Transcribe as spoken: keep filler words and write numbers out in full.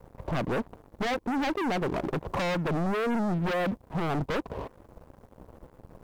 published. Well, he has another one. It's called The Nearly Red Handbook.